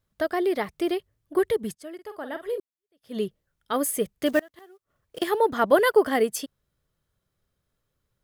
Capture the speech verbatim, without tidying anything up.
ଗତକାଲି ରାତିରେ ଗୋଟେ ବିଚଳିତ କଲା ଭଳି ଦେଖିଲି, ଆଉ ସେତେବେଳଠାରୁ ଏହା ମୋ ଭାବନାକୁ ଘାରିଛି।